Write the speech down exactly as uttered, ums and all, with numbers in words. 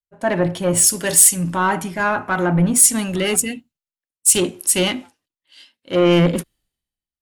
Perché è super simpatica, parla benissimo inglese. Sì, sì. E,